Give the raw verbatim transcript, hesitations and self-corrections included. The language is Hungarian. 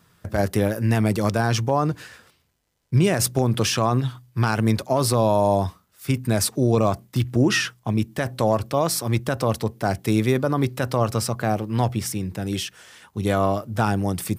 szerepeltél nem egy adásban. Mi ez pontosan, mármint az a fitness óra típus, amit te tartasz, amit te tartottál tévében, amit te tartasz akár napi szinten is, ugye a Diamond Fitness